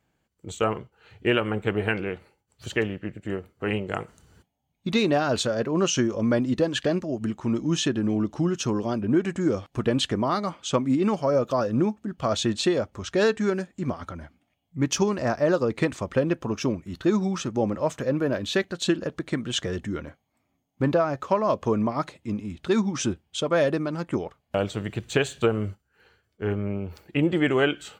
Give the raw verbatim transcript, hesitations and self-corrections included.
Så, eller man kan behandle forskellige byttedyr på én gang. Ideen er altså at undersøge, om man i dansk landbrug vil kunne udsætte nogle kuldetolerante nyttedyr på danske marker, som i endnu højere grad end nu vil parasitere på skadedyrene i markerne. Metoden er allerede kendt fra planteproduktion i drivhuse, hvor man ofte anvender insekter til at bekæmpe skadedyrene. Men der er koldere på en mark end i drivhuset, så hvad er det, man har gjort? Altså, vi kan teste dem øhm, individuelt